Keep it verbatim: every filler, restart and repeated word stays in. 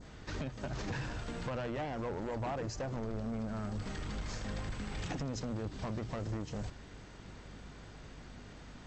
But uh, yeah, ro robotics definitely. I mean, um, I think it's going to be a big part of the future.